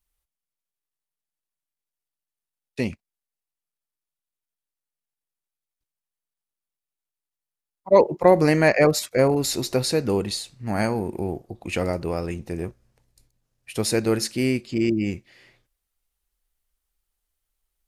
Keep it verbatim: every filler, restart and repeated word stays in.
Sim. O o problema é os, é os, os torcedores, não é o, o, o jogador ali, entendeu? Os torcedores que, que